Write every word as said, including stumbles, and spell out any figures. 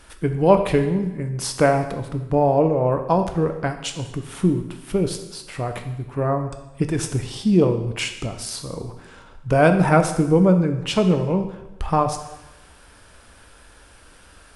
In walking, instead of the ball or outer edge of the foot first striking the ground, it is the heel which does so. Then has the woman in general passed